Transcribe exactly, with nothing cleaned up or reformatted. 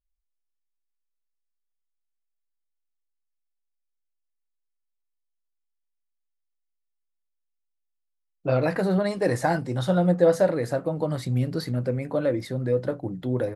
La verdad es que eso suena interesante y no solamente vas a regresar con conocimiento, sino también con la visión de otra cultura,